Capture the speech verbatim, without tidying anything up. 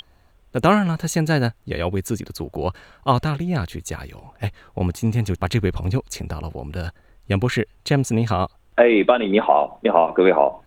那当然了，他现在呢也要为自己的祖国澳大利亚去加油。哎，我们今天就把这位朋友请到了我们的演播室。 James 你好。哎，巴里你好，你好，各位好。